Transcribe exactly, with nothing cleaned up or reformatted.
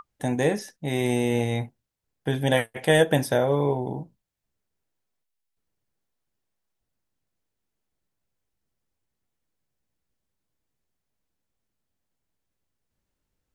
¿Entendés? Eh, pues mira que había pensado,